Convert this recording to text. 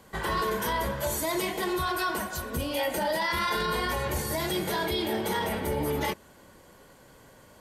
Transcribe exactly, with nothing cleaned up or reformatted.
Nem értem magam, hogy csak mi ez a láz, nem mint a világ.